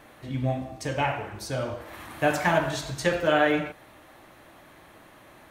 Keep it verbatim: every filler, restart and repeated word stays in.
you won't tip backward. So that's kind of just a tip that I